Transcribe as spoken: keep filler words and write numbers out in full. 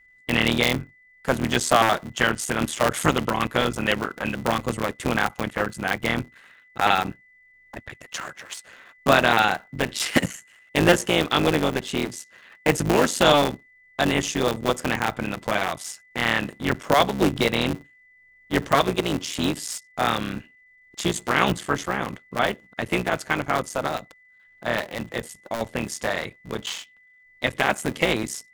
in any game, because we just saw Jarrett Stidham start for the Broncos, and they were and the Broncos were like two and a half point favorites in that game. Um, I picked the Chargers, but uh, the in this game, I'm going to go with the Chiefs. It's more so an issue of what's going to happen in the playoffs, and you're probably getting you're probably getting Chiefs um, Chiefs Browns first round, right? I think that's kind of how it's set up, uh, and if all things stay. Which, if that's the case,